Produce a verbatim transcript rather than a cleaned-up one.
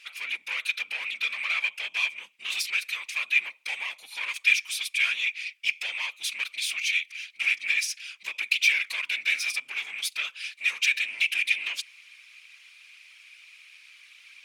Какво ли бройката болни да намалява по-бавно, но за сметка на това да има по-малко хора в тежко състояние и по-малко смъртни случаи. Дори днес, въпреки че е рекорден ден за заболеваността, не е отчетен нито един нов